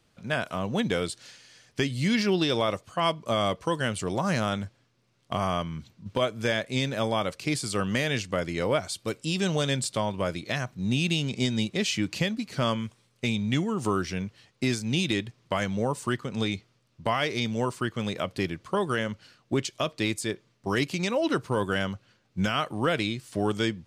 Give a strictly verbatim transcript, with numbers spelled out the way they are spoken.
net on Windows that usually a lot of prob, uh, programs rely on, um, but that in a lot of cases are managed by the O S. But even when installed by the app, needing in the issue can become a newer version is needed by more frequently by a more frequently updated program, which updates it, breaking an older program not ready for the